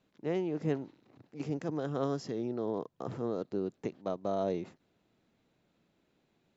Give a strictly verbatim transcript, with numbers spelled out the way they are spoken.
then you can you can come my house and you know offer to take baba if